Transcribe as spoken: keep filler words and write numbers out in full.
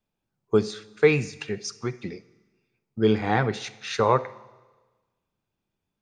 whose face drifts quickly, will have a sh- short